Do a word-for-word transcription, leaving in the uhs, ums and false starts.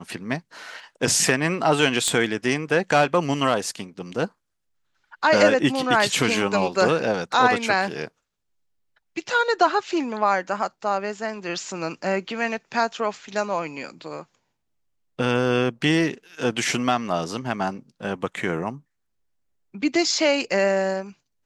filmi. E, senin az önce söylediğin de galiba Moonrise Kingdom'dı. Ay E, evet, iki, iki Moonrise çocuğun Kingdom'dı. oldu. Evet, o da çok Aynen. iyi. Bir tane daha filmi vardı hatta Wes Anderson'ın. E, Gwyneth Paltrow falan oynuyordu. E, bir e, düşünmem lazım. Hemen e, bakıyorum. Bir de şey e,